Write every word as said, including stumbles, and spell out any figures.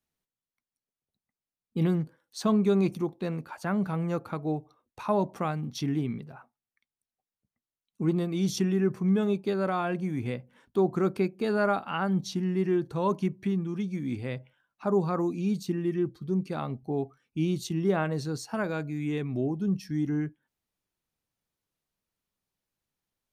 이는 성경에 기록된 가장 강력하고 파워풀한 진리입니다. 우리는 이 진리를 분명히 깨달아 알기 위해, 또 그렇게 깨달아 안 진리를 더 깊이 누리기 위해 하루하루 이 진리를 부둥켜 안고 이 진리 안에서 살아가기 위해 모든 주의를